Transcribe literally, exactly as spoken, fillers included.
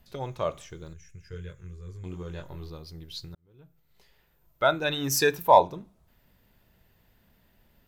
İşte onu tartışıyor. Yani şunu şöyle yapmamız lazım, bunu böyle yapmamız lazım gibisinden böyle. Ben de hani inisiyatif aldım.